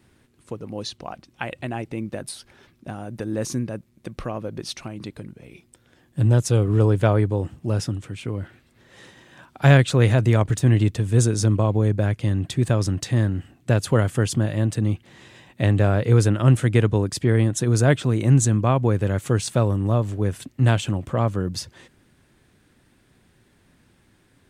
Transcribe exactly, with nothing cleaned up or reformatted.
for the most part. I, and I think that's uh, the lesson that the proverb is trying to convey. And that's a really valuable lesson for sure. I actually had the opportunity to visit Zimbabwe back in two thousand ten. That's where I first met Antony. And uh, it was an unforgettable experience. It was actually in Zimbabwe that I first fell in love with national proverbs.